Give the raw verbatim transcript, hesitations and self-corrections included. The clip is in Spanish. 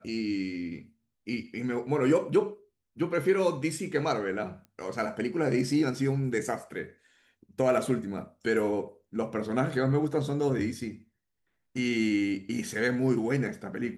Y, y, y me- bueno, yo, yo, yo prefiero D C que Marvel, ¿ah? O sea, las películas de D C han sido un desastre, todas las últimas, pero los personajes que más me gustan son los de D C. Y, y se ve muy buena esta película.